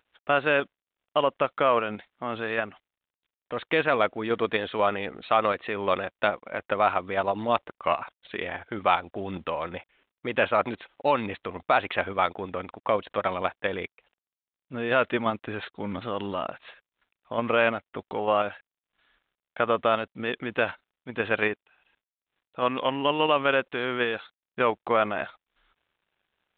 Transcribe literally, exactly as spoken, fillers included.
pääsee aloittaa kauden, on se hieno. Tuossa kesällä, kun jututin sua, niin sanoit silloin, että, että vähän vielä on matkaa siihen hyvään kuntoon. Niin miten sä oot nyt onnistunut? Pääsitkö sä hyvään kuntoon, kun kausi todella lähtee liikkeelle? No ihan timanttisessa kunnossa ollaan. Että on reenattu kovaa ja katsotaan nyt, mi- mitä, miten se riittää. On, on, ollaan vedetty hyvin ja joukkueena ja